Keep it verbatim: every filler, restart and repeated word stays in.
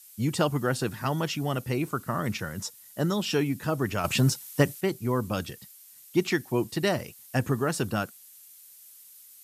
You tell Progressive how much you want to pay for car insurance, and they'll show you coverage options that fit your budget. Get your quote today at progressive dot com.